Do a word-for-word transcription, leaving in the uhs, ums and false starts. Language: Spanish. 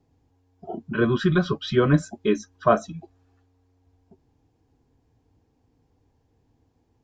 Reducir las opciones es fácil.